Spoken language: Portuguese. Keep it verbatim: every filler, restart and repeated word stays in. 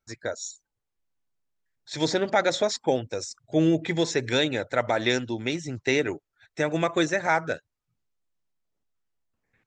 básicas. Se você não paga suas contas com o que você ganha trabalhando o mês inteiro, tem alguma coisa errada.